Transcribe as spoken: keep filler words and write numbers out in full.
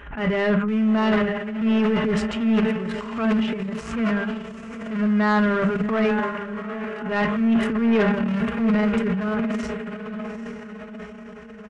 At every mouth he with his teeth was crunching the sinner in the manner of a grape, that he three of them tormented thus.